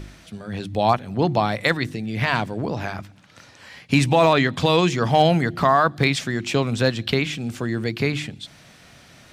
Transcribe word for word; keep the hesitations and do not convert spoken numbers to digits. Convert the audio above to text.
customer has bought and will buy everything you have or will have. He's bought all your clothes, your home, your car, pays for your children's education, and for your vacations.